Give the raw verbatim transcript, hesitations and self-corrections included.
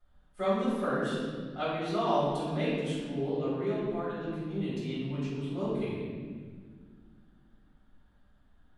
From the first, I resolved to make the school a real part of the community in which it was located.